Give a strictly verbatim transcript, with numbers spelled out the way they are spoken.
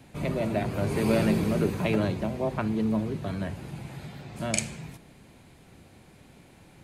Cái ben đạp rờ xê bê này cũng nó được hay rồi, chống có phanh trên con clip này. À.